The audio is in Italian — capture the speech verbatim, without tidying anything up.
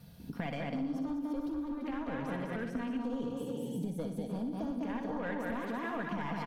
Credit and you spend fifteen hundred dollars in the first ninety days. Visit zenfed dot org slash powercash